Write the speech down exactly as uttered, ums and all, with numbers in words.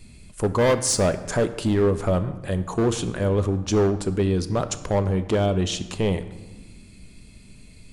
For God's sake, take care of him, and caution our little Jewel to be as much upon her guard as she can.